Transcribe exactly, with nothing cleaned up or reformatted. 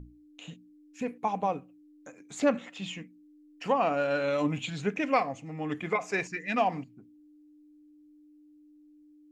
Qui c'est pare-balles, heu, simple tissu. Tu vois, heu, on utilise le Kevlar en ce moment. Le Kevlar, c'est c'est énorme.